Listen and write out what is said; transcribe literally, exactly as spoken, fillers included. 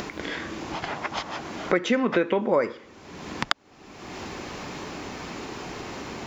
Почему ты тупой?